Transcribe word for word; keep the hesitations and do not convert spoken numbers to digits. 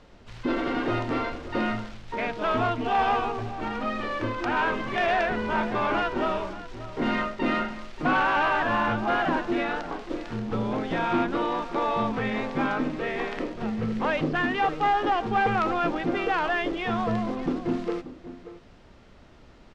Que solo son franqueza, corazón, para guarachear, tú ya no comes candela. Hoy salió por los pueblos nuevos y pirareños.